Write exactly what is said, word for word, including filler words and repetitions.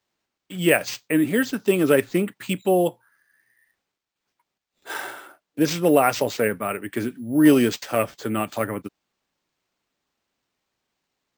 Yes, and here's the thing is I think people this is the last I'll say about it because it really is tough to not talk about the